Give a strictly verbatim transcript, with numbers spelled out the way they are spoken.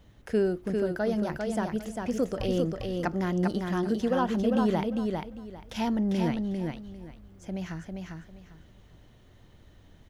คือคุณเฟิร์นก็ยังอยากที่จะพิสูจน์ตัวเองกับงานนี้อีกครั้งคือคิดว่าเราทำได้ดีแหละแค่มันเหนื่อยใช่ไหมคะ